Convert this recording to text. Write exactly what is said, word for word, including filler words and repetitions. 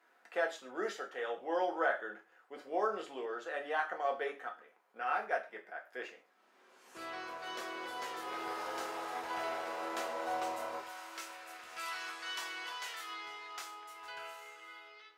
to catch the rooster tail world record with Worden's Lures and Yakima Bait Company. Now I've got to get back fishing.